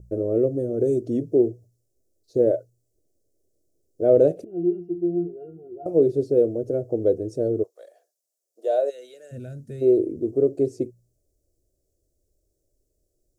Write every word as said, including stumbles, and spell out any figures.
ganó a los mejores equipos. O sea, la verdad es que la liga sí tiene un nivel muy bajo y eso se demuestra en las competencias europeas. Ya de ahí en adelante, yo creo que sí